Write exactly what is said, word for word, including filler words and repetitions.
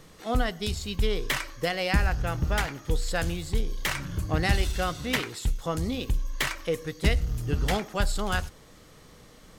On a décidé d'aller à la campagne pour s'amuser. On allait camper, se promener et peut-être de grands poissons à...